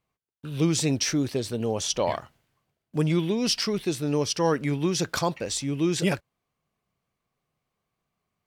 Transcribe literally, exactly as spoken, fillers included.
losing truth as the North Star. Yeah. When you lose truth as the North Star, you lose a compass. You lose yeah. a